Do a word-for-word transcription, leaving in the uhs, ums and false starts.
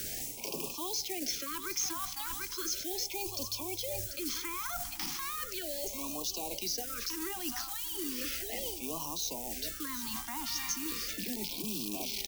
Full-strength fabric softener plus full-strength detergent in Fab? Fabulous! No more staticky socks. And really clean. And feel how soft. Lemony fresh, too. You gotta clean that